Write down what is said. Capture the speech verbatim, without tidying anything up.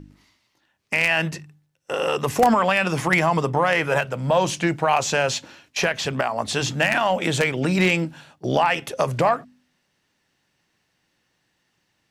And uh, the former land of the free, home of the brave that had the most due process checks and balances now is a leading light of darkness.